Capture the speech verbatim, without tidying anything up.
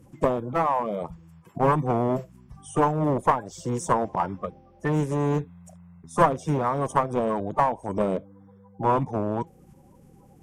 等到了活人仆孙悟饭吸收版本，这一只帅气然后又穿着武道服的活人仆